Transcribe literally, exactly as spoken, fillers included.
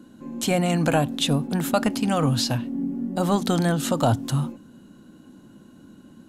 Tiene in braccio un fogatino rosa, avvolto nel fagotto.